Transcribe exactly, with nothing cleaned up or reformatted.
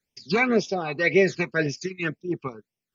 genocide against the Palestinian people.